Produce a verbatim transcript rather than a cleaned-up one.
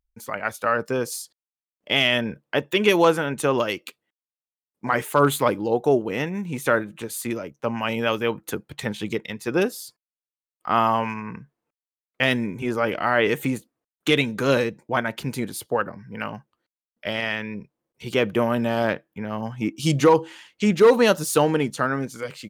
It's like I started this, and I think it wasn't until like my first like local win he started to just see like the money that I was able to potentially get into this. Um, and he's like, all right, if he's getting good, why not continue to support him? You know, and he kept doing that. You know, he he drove he drove me out to so many tournaments. It's actually